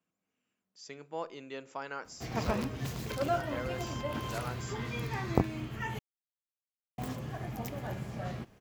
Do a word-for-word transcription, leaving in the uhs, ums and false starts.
Singapore Indian Fine Arts Society, Terrace, Jalan Seni.